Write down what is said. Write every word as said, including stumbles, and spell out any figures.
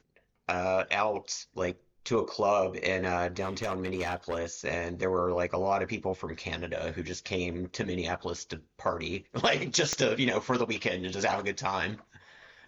uh, out like to a club in uh, downtown Minneapolis, and there were like a lot of people from Canada who just came to Minneapolis to party, like just to, you know, for the weekend and just have a good time.